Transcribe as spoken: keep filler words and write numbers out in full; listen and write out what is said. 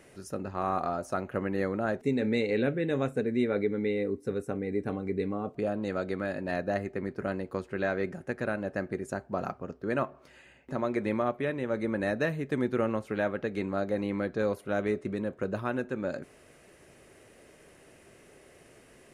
සඳහා සංක්‍රමණය වුණා. ඉතින් මේ එළඹෙන වසරේදී වගේම මේ උත්සව සමයේදී තමන්ගේ දෙමාපියන් ඒ වගේම නෑදෑ හිත මිතුරන් එක්ක ඕස්ට්‍රේලියාවේ ගත කරන්න ඇතැම් පිරිසක් බලාපොරොත්තු වෙනවා. තමන්ගේ දෙමාපියන් ඒ වගේම නෑදෑ හිත මිතුරන් ඕස්ට්‍රේලියාවට ගෙන්වා ගැනීමට ඕස්ට්‍රේලියාවේ තිබෙන ප්‍රධානතම